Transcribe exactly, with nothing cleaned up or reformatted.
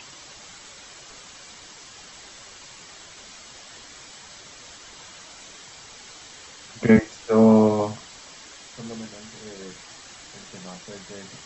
Que he visto cuando me lancé el tema pues, de